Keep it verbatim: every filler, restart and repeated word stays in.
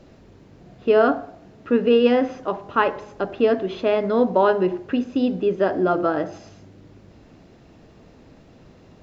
here purveyors of pipes appear to share no bond with prissy dessert lovers